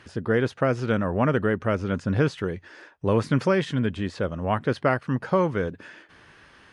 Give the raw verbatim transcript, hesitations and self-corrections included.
He's the greatest president, or one of the great presidents in history. Lowest inflation in the G seven, walked us back from COVID.